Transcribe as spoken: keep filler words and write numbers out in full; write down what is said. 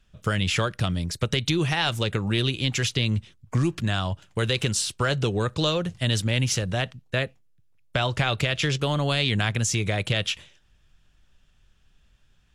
for any shortcomings. But they do have like a really interesting group now where they can spread the workload. And as Manny said, that that bell cow catcher's going away. You're not going to see a guy catch